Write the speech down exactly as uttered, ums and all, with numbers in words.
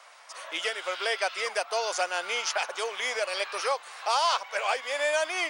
Y Jennifer Blake atiende a todos, a Nanish, a John Líder, Electroshock. ¡Ah! Pero ahí viene Nanish.